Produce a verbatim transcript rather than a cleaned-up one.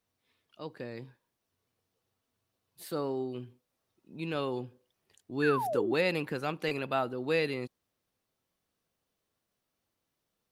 Okay. So, you know, with the wedding, because I'm thinking about the wedding.